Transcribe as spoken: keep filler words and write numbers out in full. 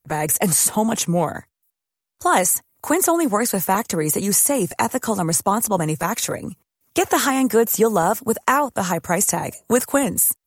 bags, and so much more. Plus, Quince only works with factories that use safe, ethical, and responsible manufacturing. Get the high-end goods you'll love without the high price tag with Quince.